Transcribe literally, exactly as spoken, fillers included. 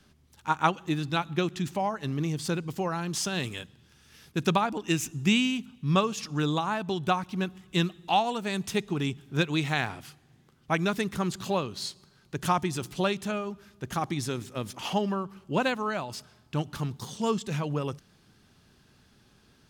I, I, it does not go too far, and many have said it before, I'm saying it, that the Bible is the most reliable document in all of antiquity that we have. Like nothing comes close. The copies of Plato, the copies of, of Homer, whatever else, don't come close to how well it